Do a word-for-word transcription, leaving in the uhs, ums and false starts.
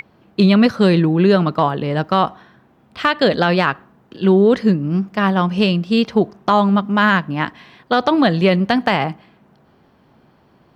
อิงยังไม่เคยรู้เรื่องมาก่อนเลยแล้วก็ถ้าเกิดเราอยากรู้ถึงการร้องเพลงที่ถูกต้องมากๆเงี้ยเราต้องเหมือนเรียนตั้งแต่